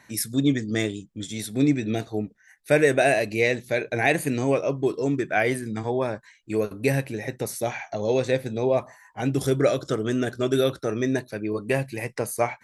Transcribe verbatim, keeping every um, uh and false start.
يسيبوني بدماغي مش يسيبوني بدماغهم. فرق بقى اجيال، فرق. انا عارف ان هو الاب والام بيبقى عايز ان هو يوجهك للحته الصح، او هو شايف ان هو عنده خبره اكتر منك، ناضج اكتر منك، فبيوجهك للحته الصح.